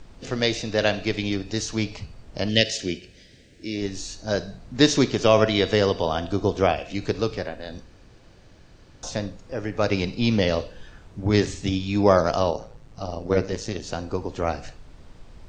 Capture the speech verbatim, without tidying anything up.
information that I'm giving you this week and next week is, uh, this week is already available on Google Drive. You could look at it and send everybody an email with the U R L uh, where this is on Google Drive.